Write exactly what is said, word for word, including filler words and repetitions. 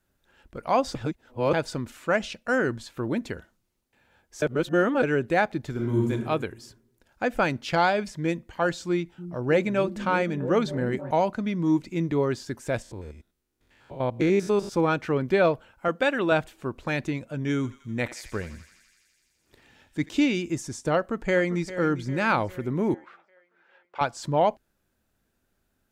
but also we'll have some fresh herbs for winter. Some herbs that are adapted to the move than others. I find chives, mint, parsley, oregano, thyme, and rosemary all can be moved indoors successfully, while basil, cilantro, and dill are better left for planting anew next spring. The key is to start preparing these herbs now for the move. Pot small